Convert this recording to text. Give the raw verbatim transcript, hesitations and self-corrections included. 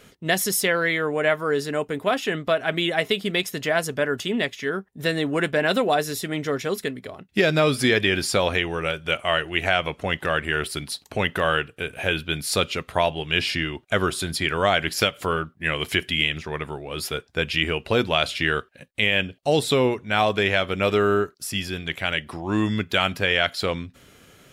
necessary or whatever is an open question. But I mean, I think he makes the Jazz a better team next year than they would have been otherwise, assuming George Hill's going to be gone. Yeah, and that was the idea to sell Hayward. Uh, that, all right, we have a point guard here, since point guard has been such a problem issue ever since he had arrived, except for, you know, the fifty games or whatever it was that, that G Hill played last year. And also now they have another season to kind of groom Dante Exum.